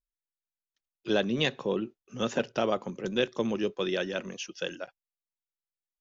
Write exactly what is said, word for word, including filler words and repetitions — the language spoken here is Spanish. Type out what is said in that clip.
la Niña Chole no acertaba a comprender cómo yo podía hallarme en su celda.